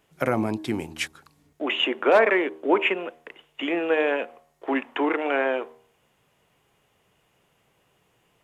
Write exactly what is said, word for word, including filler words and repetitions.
Роман Тюменчик. У сигары очень сильная культурная